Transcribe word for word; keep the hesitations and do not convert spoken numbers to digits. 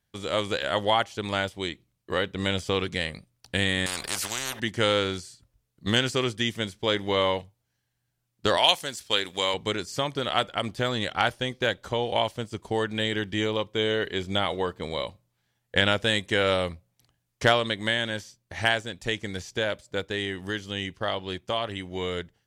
I, was, I, was, I watched them last week, right, the Minnesota game. And it's weird because Minnesota's defense played well. Their offense played well, but it's something I, I'm telling you, I think that co-offensive coordinator deal up there is not working well. And I think uh, Callum McManus hasn't taken the steps that they originally probably thought he would